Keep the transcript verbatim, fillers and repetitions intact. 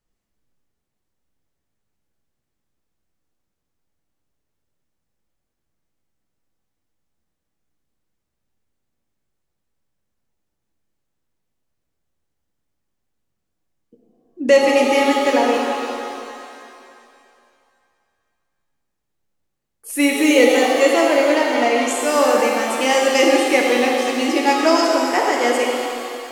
Definitivamente la vi. Sí, sí, esa, esa película me la he visto demasiadas veces que apenas se menciona globos con casa, ya sé.